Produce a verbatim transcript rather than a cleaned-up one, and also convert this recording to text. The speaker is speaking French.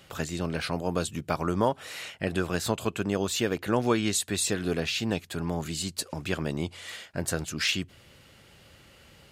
président de la Chambre basse du Parlement. Elle devrait s'entretenir aussi avec l'envoyé spécial de la Chine actuellement en visite en Birmanie, Aung San Suu Kyi.